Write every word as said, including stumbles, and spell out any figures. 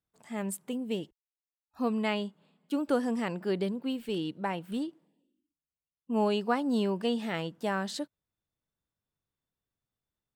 Times tiếng Việt. Hôm nay, chúng tôi hân hạnh gửi đến quý vị bài viết Ngồi quá nhiều gây hại cho sức.